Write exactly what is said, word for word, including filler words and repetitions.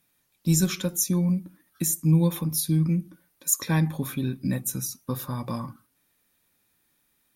Diese Station ist nur von Zügen des Kleinprofil-Netzes befahrbar.